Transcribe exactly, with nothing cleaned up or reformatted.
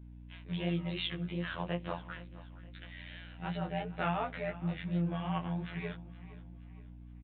Wie erinnerst du dich an den Tag? Also an diesem Tag hat mich mein Mann am frühen